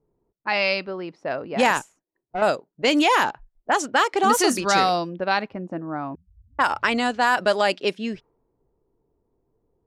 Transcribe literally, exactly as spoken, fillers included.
I believe so, yes. Yeah. Oh, then yeah. That's that could also be true. This is Rome. The Vatican's in Rome. Yeah, I know that, but like if you